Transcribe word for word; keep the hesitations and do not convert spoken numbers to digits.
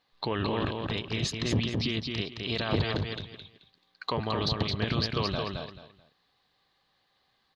Color de este billete era verde, como los primeros dólares.